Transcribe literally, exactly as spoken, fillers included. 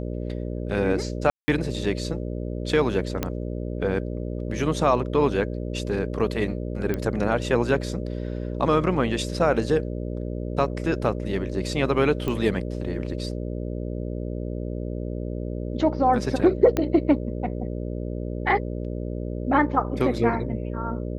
Ee, sen birini seçeceksin. Şey olacak sana. E, vücudun sağlıklı olacak. İşte proteinleri, vitaminleri her şeyi alacaksın. Ama ömrün boyunca işte sadece tatlı tatlı yiyebileceksin ya da böyle tuzlu yemekleri yiyebileceksin. Çok zor Ne bir soru. seçerdin? Ben tatlı Çok zor değil mi? seçerdim ya.